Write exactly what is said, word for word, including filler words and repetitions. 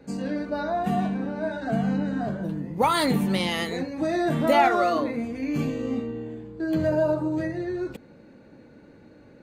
Runs, man. Daryl.